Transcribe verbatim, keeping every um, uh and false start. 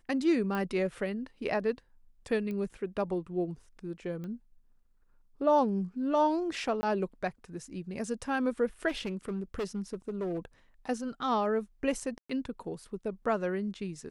And you, my dear friend," he added, turning with redoubled warmth to the German, "long, long shall I look back to this evening as a time of refreshing from the presence of the Lord, as an hour of blessed intercourse with a brother in Jesus."